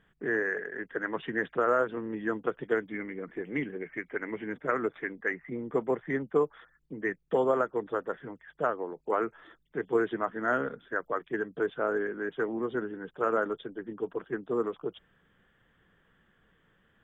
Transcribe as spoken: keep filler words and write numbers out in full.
eh, tenemos siniestradas un millón, prácticamente un millón cien mil, es decir, tenemos siniestrado el ochenta y cinco por ciento de toda la contratación que está, con lo cual te puedes imaginar, si a cualquier empresa de, de seguros se le siniestrara el ochenta y cinco por ciento de los coches.